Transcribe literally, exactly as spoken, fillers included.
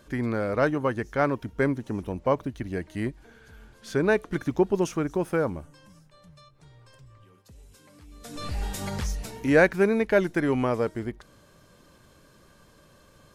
την Ράγιο Βαγεκάνο την Πέμπτη και με τον ΠΑΟΚ την Κυριακή σε ένα εκπληκτικό ποδοσφαιρικό θέαμα. Η ΑΕΚ δεν είναι η καλύτερη ομάδα επειδή